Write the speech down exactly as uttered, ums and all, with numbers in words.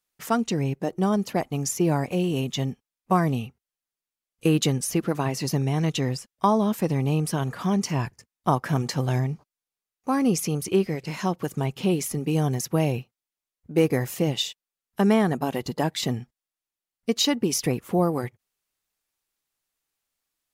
Functory but non-threatening C R A agent, Barney. Agents, supervisors, and managers all offer their names on contact, I'll come to learn. Barney seems eager to help with my case and be on his way. Bigger fish. A man about a deduction. It should be straightforward.